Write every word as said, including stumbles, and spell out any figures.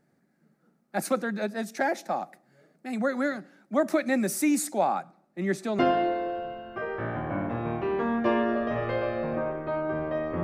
That's what they're, it's trash talk. Man, we're, we're, we're putting in the C squad, and you're still not.